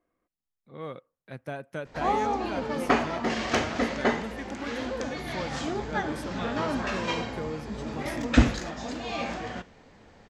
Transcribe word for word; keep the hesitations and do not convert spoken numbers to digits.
Ô, é, tá, tá, tá eu, Oi, cara, desse você. jeito aqui em casa, cara. Eu não fico muito no telefone, tá ligado? Isso é uma coisa que eu, que eu, eu consigo.